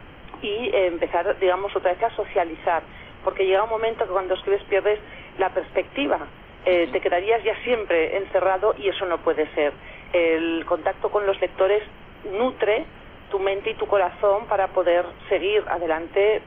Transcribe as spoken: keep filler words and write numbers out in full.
y eh, empezar, digamos, otra vez a socializar, porque llega un momento que cuando escribes pierdes la perspectiva, eh, te quedarías ya siempre encerrado y eso no puede ser. El contacto con los lectores nutre tu mente y tu corazón para poder seguir adelante